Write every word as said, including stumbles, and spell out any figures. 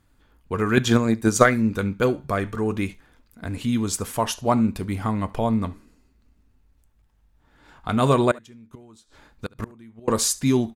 were originally designed and built by Brodie, and he was the first one to be hung upon them. Another legend goes that Brodie wore a steel